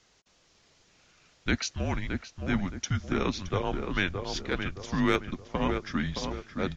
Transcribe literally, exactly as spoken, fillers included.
Next morning, there were two thousand armed men scattered throughout the palm trees at